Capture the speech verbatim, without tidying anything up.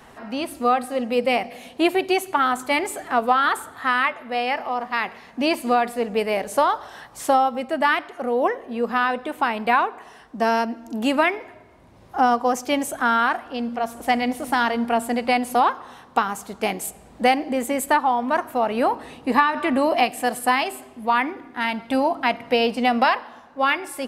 these words will be there. If it is past tense, uh, was, had, were or had, these words will be there. So, so with that rule you have to find out the given uh, questions are in sentences are in present tense or past tense. Then this is the homework for you. You have to do exercise one and two at page number one sixty.